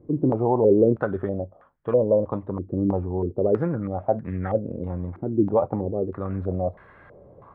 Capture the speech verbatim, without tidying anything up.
كنت مشغول والله، انت اللي فينك؟ قلت له والله انا كنت كمان مشغول. طب عايزين نحد نعد يعني نحدد وقت مع بعض كده وننزل نقعد.